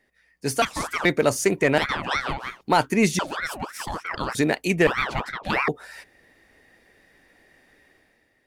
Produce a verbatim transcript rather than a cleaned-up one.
Destaque também pela centenária matriz de usina hidrelétrica